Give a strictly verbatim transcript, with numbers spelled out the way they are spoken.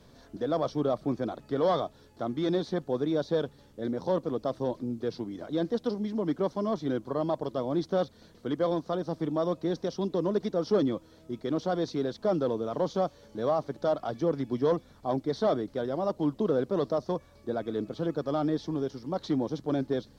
de la basura funcionar. Que lo haga. También ese podría ser el mejor pelotazo de su vida. Y ante estos mismos micrófonos y en el programa Protagonistas, Felipe González ha afirmado que este asunto no le quita el sueño y que no sabe si el escándalo de la Rosa le va a afectar a Jordi Pujol, aunque sabe que la llamada cultura del pelotazo, de la que el empresario catalán es uno de sus máximos exponentes,